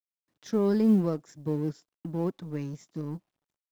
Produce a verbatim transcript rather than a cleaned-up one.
Trolling works both, both ways though.